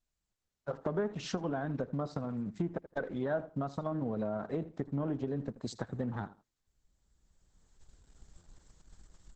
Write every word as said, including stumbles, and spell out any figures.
طبيعة الشغل عندك مثلا في ترقيات مثلا، ولا ايه التكنولوجي اللي انت بتستخدمها؟